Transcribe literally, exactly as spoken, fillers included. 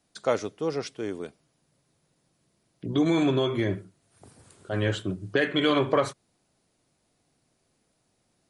скажут то же, что и вы? Думаю, многие. Конечно. Пять миллионов просмотров.